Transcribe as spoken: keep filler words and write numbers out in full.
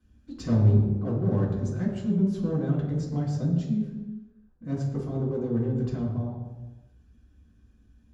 Tell me, a warrant has actually been sworn out against my son, Chief? Asked the father when they were near the town hall.